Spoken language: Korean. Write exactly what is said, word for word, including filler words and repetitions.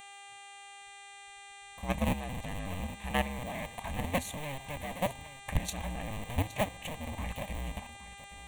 과거의 남자는 하나님과의 관계 속에 있게 되고 그래서 하나님을 영적으로 알게 됩니다.